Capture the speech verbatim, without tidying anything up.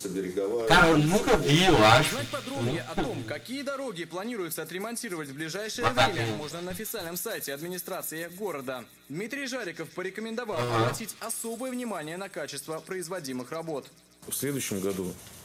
Береговая. Там, ну-ка, бил, а? Узнать подробнее о том, какие дороги планируется отремонтировать в ближайшее вот время, можно на официальном сайте администрации города. Дмитрий Жариков порекомендовал ага. обратить особое внимание на качество производимых работ. В следующем году